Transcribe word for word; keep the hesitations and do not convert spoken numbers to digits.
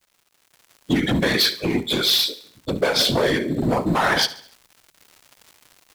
you can basically just, the best way of my